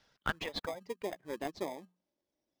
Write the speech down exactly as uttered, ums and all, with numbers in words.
I'm just going to get her, that's all.